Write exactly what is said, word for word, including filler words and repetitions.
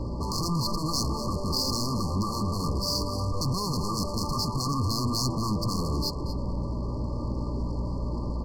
Available at participating Hallmark retailers.